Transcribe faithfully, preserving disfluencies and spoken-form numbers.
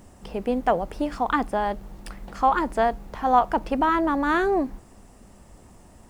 เคบินแต่ว่าพี่เขาอาจจะเขาอาจจะทะเลาะกับที่บ้านมามั้ง